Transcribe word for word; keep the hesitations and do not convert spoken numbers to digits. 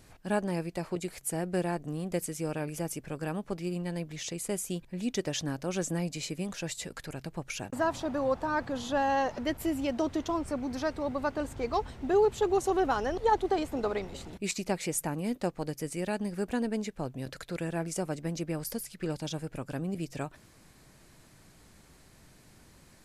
Radna Jowita Chudzik chce, by radni decyzję o realizacji programu podjęli na najbliższej sesji. Liczy też na to, że znajdzie się większość, która to poprze. Zawsze było tak, że decyzje dotyczące budżetu obywatelskiego były przegłosowywane. Ja tutaj jestem dobrej myśli. Jeśli tak się stanie, to po decyzji radnych wybrany będzie podmiot, który realizować będzie białostocki pilotażowy program in vitro.